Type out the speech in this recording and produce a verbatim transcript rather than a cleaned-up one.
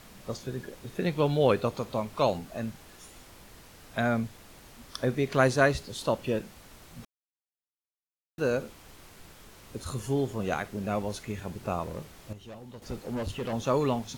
Dat vind ik, dat vind ik wel mooi, dat dat dan kan. En um, even weer een klein zijstapje. Het gevoel van, ja, ik moet nou wel eens een keer gaan betalen. Hoor. Weet je, omdat, het, omdat je dan zo lang